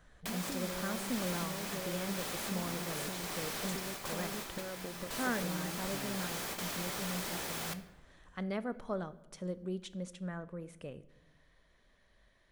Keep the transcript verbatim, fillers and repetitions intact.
Instead of passing along at the end of the small village to the incorrect turn on Saturday night and making himself alone, and never pull up till it reached Mister Melbury's gate.